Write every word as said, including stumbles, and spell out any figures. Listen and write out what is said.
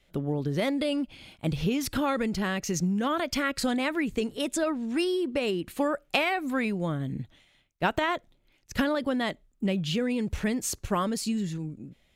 The world is ending, and his carbon tax is not a tax on everything. It's a rebate for everyone. Got that? It's kind of like when that Nigerian prince promised you